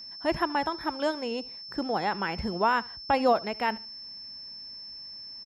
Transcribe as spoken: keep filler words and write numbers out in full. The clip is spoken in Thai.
เฮ้ยทำไมต้องทำเรื่องนี้คือหมวยอะหมายถึงว่าประโยชน์ในการ